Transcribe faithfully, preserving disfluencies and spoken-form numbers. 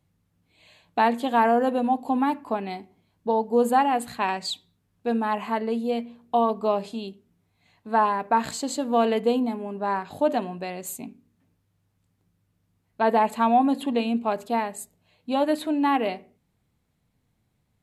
بلکه قراره به ما کمک کنه با گذر از خشم به مرحله آگاهی و بخشش والدینمون و خودمون برسیم. و در تمام طول این پادکست یادتون نره